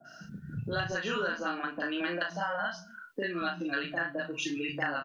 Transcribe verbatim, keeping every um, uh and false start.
Les ajudes al manteniment de sales tenen la finalitat de possibilitar la